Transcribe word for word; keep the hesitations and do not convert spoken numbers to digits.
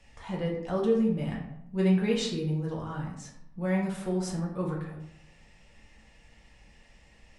headed elderly man with ingratiating little eyes, wearing a full summer overcoat.